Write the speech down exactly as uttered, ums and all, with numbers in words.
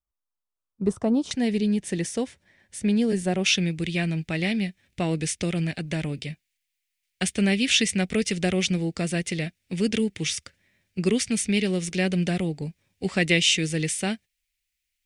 Бесконечная вереница лесов сменилась заросшими бурьяном полями по обе стороны от дороги. Остановившись напротив дорожного указателя «Выдра-Упужск», грустно смерила взглядом дорогу, уходящую за леса,